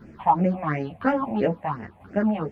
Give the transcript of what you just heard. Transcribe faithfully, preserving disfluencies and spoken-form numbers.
ของหนึ่งไปก็มีโอกาสก็มีโอ